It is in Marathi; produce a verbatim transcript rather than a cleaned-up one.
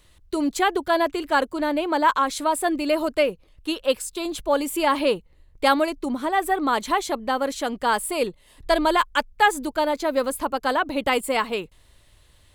तुमच्या दुकानातील कारकूनाने मला आश्वासन दिले होते की एक्सचेंज पॉलिसी आहे, त्यामुळे तुम्हाला जर माझ्या शब्दावर शंका असेल तर मला आत्ताच दुकानाच्या व्यवस्थापकाला भेटायचे आहे.